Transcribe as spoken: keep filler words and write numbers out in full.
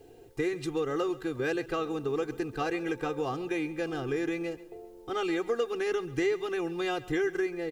தேஞ்சு போற அளவுக்கு வேலைக்காகவும் இந்த உலகத்தின் காரியங்களுக்காகவும் அங்க இங்கன்னு அலையுறீங்க. ஆனால் எவ்வளவு நேரம் தேவனை உண்மையா தேடுறீங்க?